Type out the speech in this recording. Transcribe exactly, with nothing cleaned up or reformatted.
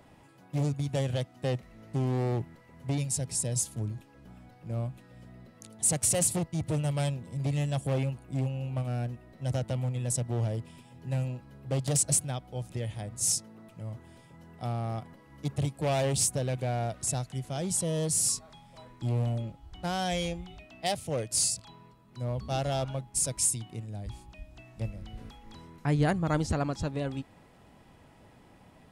you will be directed to being successful, no? Successful people naman, hindi nila nakuha yung, yung mga natatamo nila sa buhay ng by just a snap of their hands, no? Uh, it requires talaga sacrifices, yung time, efforts, no, para mag-succeed in life. Ganun. Ayan, maraming salamat sa very